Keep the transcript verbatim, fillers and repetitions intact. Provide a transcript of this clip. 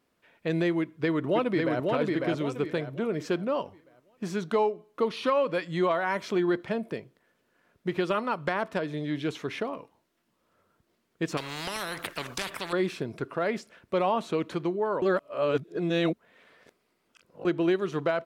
And they would they would want to be baptized want to be because baptized. It was the thing to do. And he said, no. He says, go, go show that you are actually repenting. Because I'm not baptizing you just for show. It's a mark of declaration to Christ, but also to the world. Uh, and the early believers were baptized